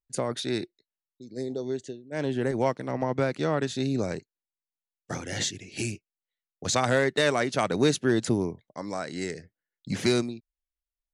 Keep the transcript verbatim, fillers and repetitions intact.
talk shit. He leaned over to the manager. They walking out my backyard and shit. He like, bro, that shit a hit. Once I heard that, like, he tried to whisper it to him. I'm like, yeah. You feel me?